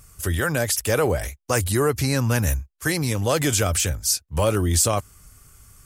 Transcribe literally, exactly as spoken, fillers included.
for your next getaway. Like European linen, premium luggage options, buttery soft